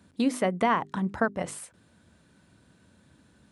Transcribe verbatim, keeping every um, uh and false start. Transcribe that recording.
You said that on purpose.